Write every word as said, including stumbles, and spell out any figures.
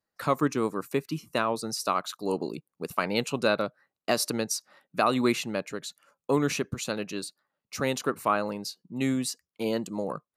coverage of over fifty thousand stocks globally with financial data, estimates, valuation metrics, ownership percentages, transcript filings, news, and more.